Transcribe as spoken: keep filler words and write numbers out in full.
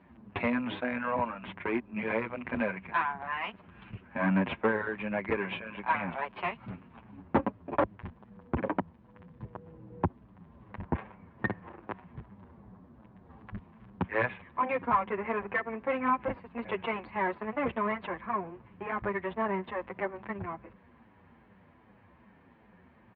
ten Saint Ronan Street, New Haven, Connecticut. All right. And it's very urgent I get her as soon as I can. All right, sir. Yes? On your call to the head of the government printing office, it's Mister James Harrison, and there's no answer at home. The operator does not answer at the government printing office.